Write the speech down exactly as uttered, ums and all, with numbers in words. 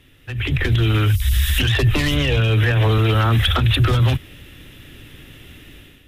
Réplique de, de cette nuit euh, vers euh, un, un petit peu avant